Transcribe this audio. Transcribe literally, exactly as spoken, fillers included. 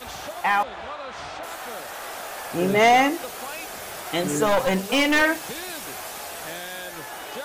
out. Amen. And so an inner